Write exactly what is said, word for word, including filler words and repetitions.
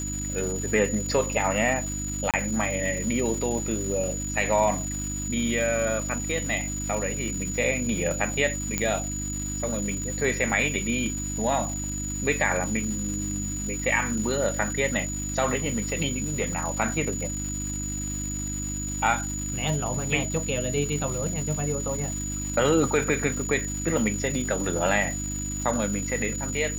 Ừ, thì bây giờ chốt kèo nhé, là anh mày này, đi ô tô từ uh, Sài Gòn đi uh, Phan Thiết này, sau đấy thì mình sẽ nghỉ ở Phan Thiết, được chưa? Xong rồi mình sẽ thuê xe máy để đi, đúng không? Với cả là mình mình sẽ ăn bữa ở Phan Thiết này, sau đấy thì mình sẽ đi những điểm nào ở Phan Thiết được nhỉ? À, nãy anh lộ mà nha, mình... chốt kèo là đi đi tàu lửa nha, chứ không phải đi ô tô nha. Ừ, quên quên quên quên quên, tức là mình sẽ đi tàu lửa này, xong rồi mình sẽ đến Phan Thiết,